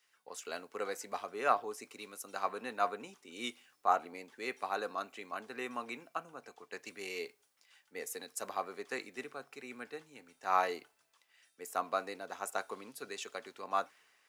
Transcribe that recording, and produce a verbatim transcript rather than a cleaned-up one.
ඕස්ට්‍රේලියානු පුරවැසි භාවය අහෝසි කිරීම සඳහා වන නව නීති පාර්ලිමේන්තුවේ පහළ මන්ත්‍රී මණ්ඩලය මගින් අනුමත කොට තිබේ. මේ සෙනට් සභාව වෙත ඉදිරිපත් කිරීමට නියමිතයි. මේ සම්බන්ධයෙන් අදහසක් වමින් ස්වදේශ කටයුතු අමාත්‍ය